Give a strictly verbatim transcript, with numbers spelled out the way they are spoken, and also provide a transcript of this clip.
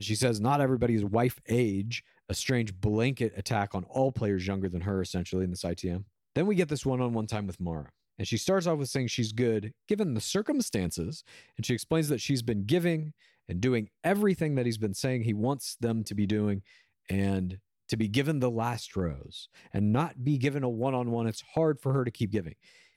She says not everybody's wife age, a strange blanket attack on all players younger than her, essentially, in this I T M. Then we get this one-on-one time with Mara. And she starts off with saying she's good given the circumstances. And she explains that she's been giving and doing everything that he's been saying he wants them to be doing and to be given the last rose and not be given a one-on-one. It's hard for her to keep giving.